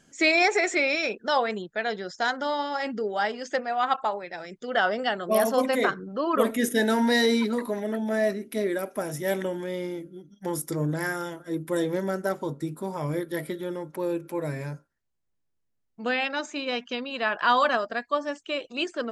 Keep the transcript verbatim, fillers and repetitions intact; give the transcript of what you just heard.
Sí, sí, sí. No, vení, pero yo estando en Dubái y usted me baja para Buenaventura. Venga, no me No, azote porque, tan duro. porque usted no me dijo, ¿cómo no me va a decir que iba a ir a pasear? No me mostró nada. Y por ahí me manda foticos a ver, ya que yo no puedo ir por allá. Bueno, sí, hay que mirar. Ahora, otra cosa es que, listo,